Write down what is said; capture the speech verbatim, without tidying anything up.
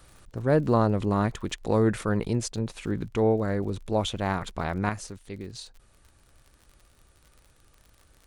The red line of light which glowed for an instant through the doorway was blotted out by a mass of figures.